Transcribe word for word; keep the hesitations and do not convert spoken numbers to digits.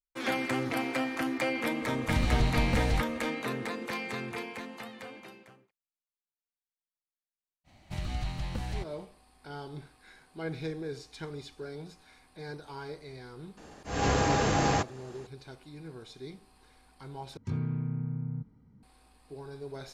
Hello, um, my name is Tony Springs, and I am at Northern Kentucky University. I'm also born in the West